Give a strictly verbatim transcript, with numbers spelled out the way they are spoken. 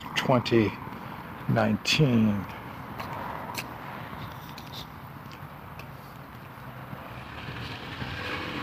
twenty nineteen.